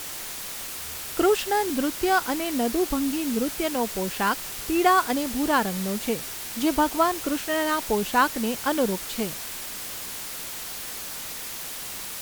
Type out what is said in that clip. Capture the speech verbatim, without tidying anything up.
કૃષ્ણ નૃત્ય અને નદુભંગી નૃત્યનો પોશાક પીળા અને ભૂરા રંગનો છે, જે ભગવાન કૃષ્ણના પોશાકને અનુરૂપ છે.